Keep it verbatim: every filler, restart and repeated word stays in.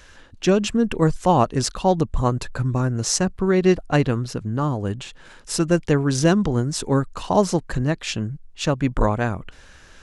Judgment or thought is called upon to combine the separated items of knowledge so that their resemblance or causal connection shall be brought out.